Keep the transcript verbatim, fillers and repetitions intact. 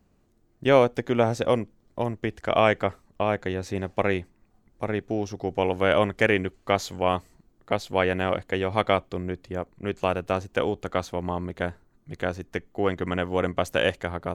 Joo, että kyllähän se on, on pitkä aika, aika ja siinä pari, pari puusukupolvea on kerinnyt kasvaa, kasvaa ja ne on ehkä jo hakattu nyt ja nyt laitetaan sitten uutta kasvamaan, mikä, mikä sitten kuudenkymmenen vuoden päästä ehkä hakataan.